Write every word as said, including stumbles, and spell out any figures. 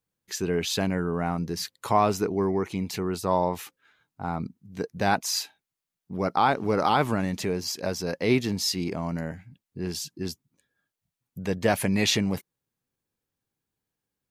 that are centered around this cause that we're working to resolve. Um, th- that's what I what I've run into as as an agency owner is is the definition with